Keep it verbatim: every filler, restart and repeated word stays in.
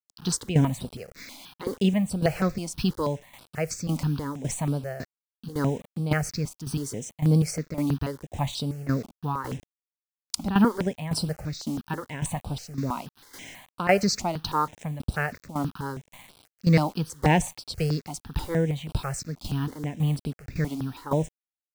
just to be honest with you. And even some of the healthiest people I've seen come down with some of the, you know, nastiest diseases. And then you sit there and you beg the question, you know, why? But I don't really answer the question. I don't ask that question, why? I just try to talk from the platform of, you know, it's best to be as prepared as you possibly can. And that means be prepared in your health,